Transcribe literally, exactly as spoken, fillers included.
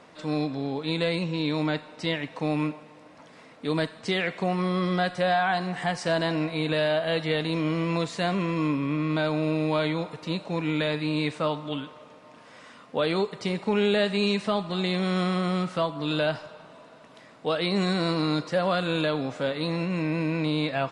توبوا إليه يمتعكم يمتعكم متاعا حسنا إلى أجل مسمى ويؤت كل ذي فضل ويؤت كل ذي فضل فضله وإن تولوا فإني أخاف